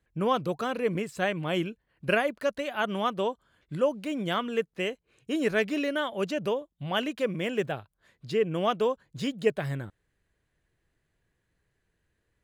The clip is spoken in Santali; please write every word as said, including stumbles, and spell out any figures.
ᱱᱚᱶᱟ ᱫᱳᱠᱟᱱ ᱨᱮ ᱢᱤᱫ ᱥᱟᱭ ᱢᱟᱭᱤᱞ ᱰᱨᱟᱭᱤᱵᱷ ᱠᱟᱛᱮ ᱟᱨ ᱱᱚᱶᱟ ᱫᱚ ᱞᱚᱠ ᱜᱮᱧ ᱧᱟᱢ ᱞᱮᱫᱛᱮ ᱤᱧ ᱨᱟᱹᱜᱤ ᱞᱮᱱᱟ ᱚᱡᱮ ᱫᱚ ᱢᱟᱹᱞᱤᱠ ᱮ ᱢᱮᱱ ᱞᱮᱫᱟ ᱡᱮ ᱱᱚᱶᱟ ᱫᱚ ᱡᱷᱤᱡ ᱜᱮ ᱛᱟᱦᱮᱱᱟ ᱾